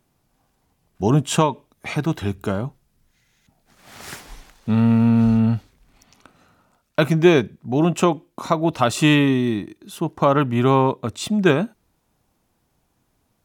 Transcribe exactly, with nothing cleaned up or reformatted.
모른 척 해도 될까요? 음, 아 근데 모른 척 하고 다시 소파를 밀어 아, 침대